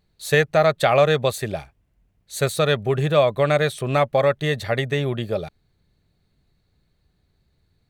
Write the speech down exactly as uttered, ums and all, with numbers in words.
ସେ ତା'ର ଚାଳରେ ବସିଲା, ଶେଷରେ ବୁଢ଼ୀର ଅଗଣାରେ ସୁନା ପରଟିଏ ଝାଡ଼ିଦେଇ ଉଡ଼ିଗଲା ।